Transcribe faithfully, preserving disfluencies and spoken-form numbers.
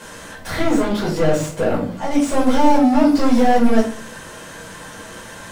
Très enthousiaste. Alexandra Montoya,